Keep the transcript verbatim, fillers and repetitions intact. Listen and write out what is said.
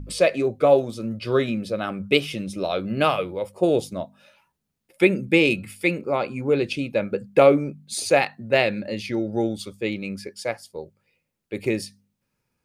set your goals and dreams and ambitions low. No, of course not. Think big, think like you will achieve them, but don't set them as your rules for feeling successful, because